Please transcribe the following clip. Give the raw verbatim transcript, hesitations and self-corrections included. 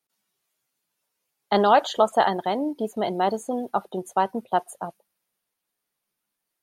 Erneut schloss er ein Rennen, diesmal in Madison, auf dem zweiten Platz ab.